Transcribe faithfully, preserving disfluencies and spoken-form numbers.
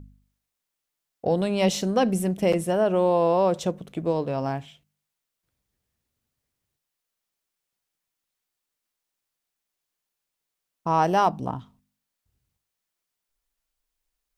Onun yaşında bizim teyzeler o çaput gibi oluyorlar. Hale abla.